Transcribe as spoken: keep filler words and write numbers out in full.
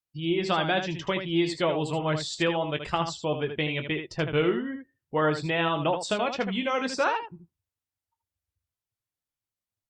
years. I imagine twenty years ago it was almost still on the cusp of it being a bit taboo, whereas now not so much. Have you noticed that?